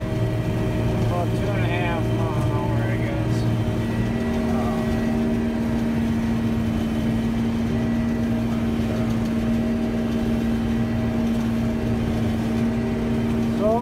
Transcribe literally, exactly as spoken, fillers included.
About two and a half mile an hour, I guess. Uh, so